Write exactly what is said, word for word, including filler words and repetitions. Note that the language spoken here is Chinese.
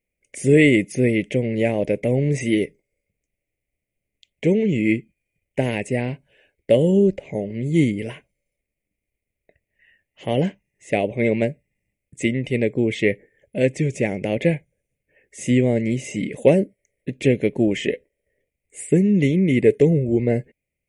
最最重要的东西。终于，大家都同意了。好了，小朋友们，今天的故事呃就讲到这儿。希望你喜欢这个故事。森林里的动物们